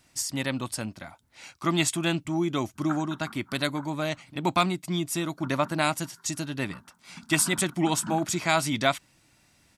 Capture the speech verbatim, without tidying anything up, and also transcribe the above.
směrem do centra. Kromě studentů jdou v průvodu taky pedagogové nebo pamětníci roku devatenáct set třicet devět. Těsně před půl osmou přichází dav